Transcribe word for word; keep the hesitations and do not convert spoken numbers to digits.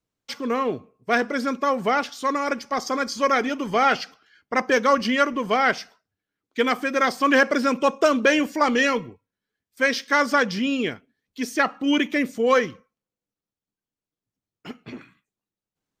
Vasco não. Vai representar o Vasco só na hora de passar na tesouraria do Vasco, para pegar o dinheiro do Vasco. Porque na federação ele representou também o Flamengo. Fez casadinha. Que se apure quem foi.